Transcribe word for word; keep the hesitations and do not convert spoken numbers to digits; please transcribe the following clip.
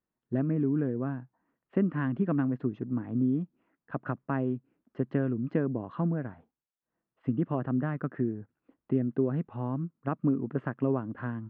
และไม่รู้เลยว่าเส้นทางที่กำลังไปสู่จุดหมายนี้ขับขับไปจะเจอหลุมเจอบ่อเข้าเมื่อไหร่สิ่งที่พอทำได้ก็คือเตรียมตัวให้พร้อมรับมืออุปสรรคระหว่างทาง